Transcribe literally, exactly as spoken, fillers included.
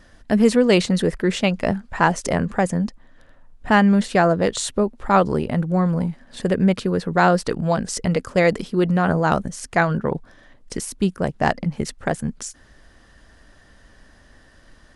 Of his relations with Grushenka, past and present, Pan Musyalevich spoke proudly and warmly, so that Mitya was roused at once and declared that he would not allow the scoundrel to speak like that in his presence.